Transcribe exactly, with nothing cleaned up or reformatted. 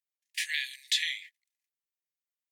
prone to